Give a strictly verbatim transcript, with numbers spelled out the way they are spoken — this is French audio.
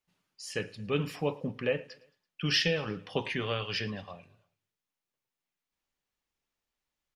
Cette bonne foi complète touchèrent le procureur général.